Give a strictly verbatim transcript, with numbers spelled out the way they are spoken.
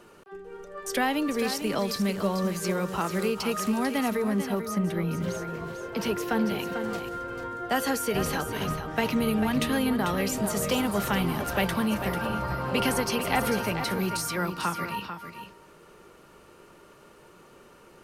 Striving to reach the ultimate goal of zero poverty takes more than everyone's hopes and dreams. It takes funding. That's how Citi's helping, by committing one trillion dollars in sustainable finance by twenty thirty, because it takes everything to reach zero poverty.